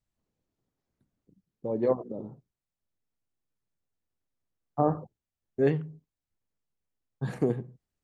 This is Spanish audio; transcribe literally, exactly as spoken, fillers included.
Toyota. Ah, sí.